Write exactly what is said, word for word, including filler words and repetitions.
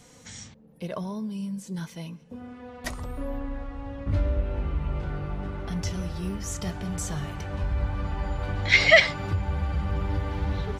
It all means nothing. Until you step inside.